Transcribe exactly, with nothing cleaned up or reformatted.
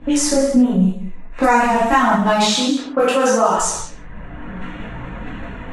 Peace with me, for I have found my sheep which was lost.